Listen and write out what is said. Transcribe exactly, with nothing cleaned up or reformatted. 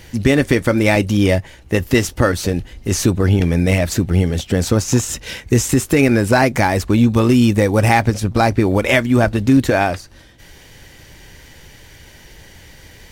benefit from the idea that this person is superhuman. They have superhuman strength. So it's this, it's this thing in the zeitgeist where you believe that what happens to black people, whatever you have to do to us,